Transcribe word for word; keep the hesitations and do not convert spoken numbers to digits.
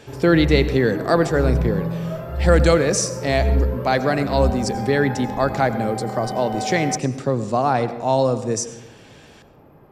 thirty day period, arbitrary length period. Herodotus, uh, by running all of these very deep archive nodes across all of these chains, can provide all of this